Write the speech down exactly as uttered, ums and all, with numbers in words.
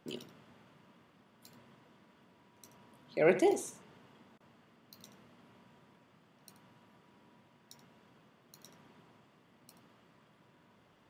new. Here it is.